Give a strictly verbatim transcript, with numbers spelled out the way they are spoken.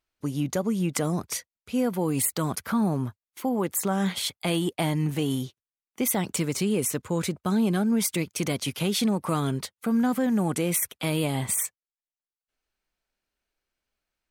www.peervoice.com forward slash ANV. This activity is supported by an unrestricted educational grant from Novo Nordisk A S.